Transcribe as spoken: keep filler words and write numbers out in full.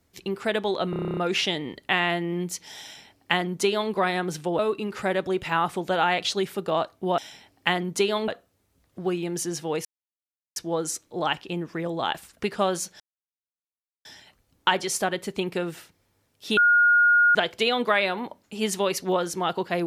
incredible emotion, and and Dion Graham's voice so incredibly powerful that I actually forgot what and Dion Williams's voice was like in real life, because I just started to think of him like Dion Graham. His voice was Michael K.